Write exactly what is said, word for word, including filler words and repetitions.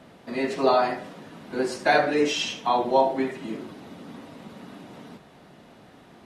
in its life to establish our walk with you.